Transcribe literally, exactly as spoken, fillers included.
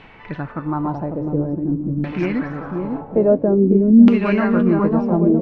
que es la forma más agresiva de sentir la piel, pero también, bueno, pues me interesa mucho.